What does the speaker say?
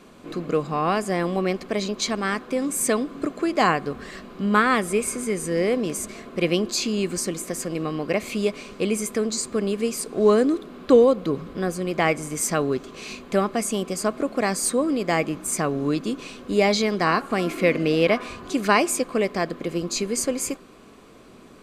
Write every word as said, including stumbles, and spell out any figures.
Outubro Rosa é um momento para a gente chamar a atenção para o cuidado, mas esses exames preventivos, solicitação de mamografia, eles estão disponíveis o ano todo nas unidades de saúde. Então a paciente é só procurar a sua unidade de saúde e agendar com a enfermeira que vai ser coletado preventivo e solicitado.